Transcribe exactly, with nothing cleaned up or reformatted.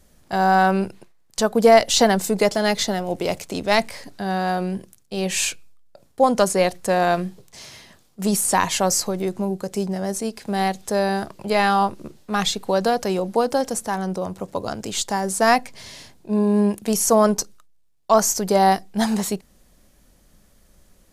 csak ugye se nem függetlenek, se nem objektívek, és pont azért visszás az, hogy ők magukat így nevezik, mert ugye a másik oldalt, a jobb oldalt, azt állandóan propagandistázzák, viszont azt ugye nem veszik